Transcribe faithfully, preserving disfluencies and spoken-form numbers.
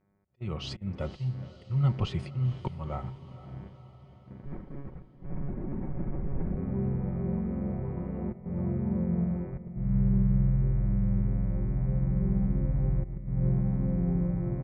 Teo, siéntate en una posición cómoda.